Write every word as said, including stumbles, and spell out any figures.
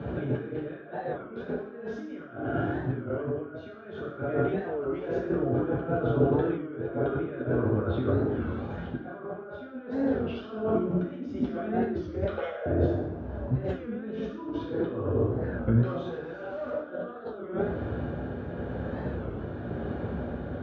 Eh, Guardia Civil de nuevas poblaciones sobre Argentina volvía a ser como fue el plato sopotónimo de esta categoría de la corporación. Las corporaciones son intrínsecamente sectoriales, definen su sector. Entonces, de la torre, la torre